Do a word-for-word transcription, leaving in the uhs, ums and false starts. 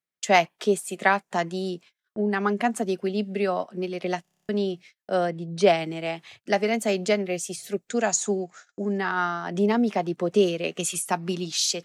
cioè che si tratta di una mancanza di equilibrio nelle relazioni uh, di genere. La violenza di genere si struttura su una dinamica di potere che si stabilisce